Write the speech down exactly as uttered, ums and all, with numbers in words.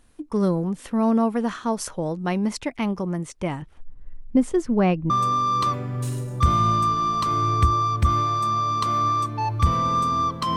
gloom thrown over the household by Mister Engelman's death, Missus Wagner